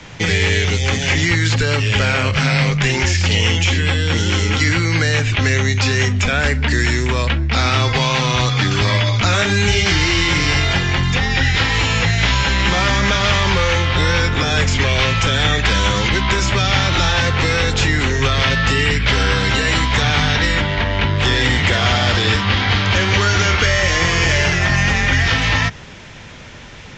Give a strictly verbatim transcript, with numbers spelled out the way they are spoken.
A little confused about how things came true. Me and you met, Mary J type. Girl, you all I want, you all I need. My mama good like small town town with the spotlight, but you rock it, girl. Yeah, you got it. Yeah, you got it. And we're the best.